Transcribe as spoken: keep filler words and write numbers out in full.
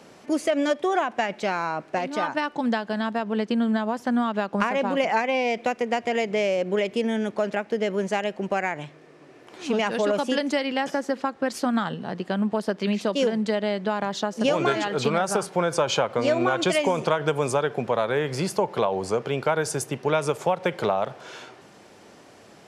Cu semnătura pe acea... Pe acea. Nu avea cum, dacă nu avea buletinul dumneavoastră, nu avea cum are să facă. Are toate datele de buletin în contractul de vânzare-cumpărare. Și mi-a folosit... Știu că plângerile astea se fac personal, adică nu poți să trimiți o plângere doar așa să eu deci, dumneavoastră spuneți așa, că eu în acest trezit. contract de vânzare-cumpărare există o clauză prin care se stipulează foarte clar